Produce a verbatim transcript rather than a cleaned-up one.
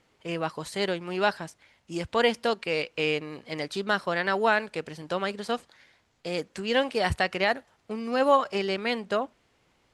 eh, bajo cero y muy bajas. Y es por esto que en, en el chip Majorana One que presentó Microsoft, eh, tuvieron que hasta crear un nuevo elemento